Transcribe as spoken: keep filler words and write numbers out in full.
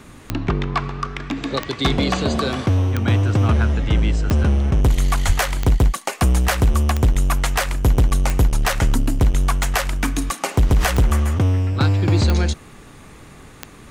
Got the D B system. Your mate does not have the D B system. Life could be so much